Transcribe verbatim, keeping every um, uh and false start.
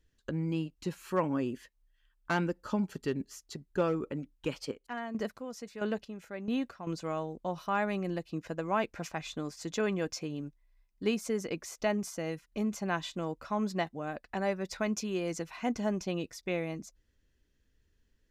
a need to thrive and the confidence to go and get it. And of course, if you're looking for a new comms role or hiring and looking for the right professionals to join your team, Lisa's extensive international comms network and over twenty years of headhunting experience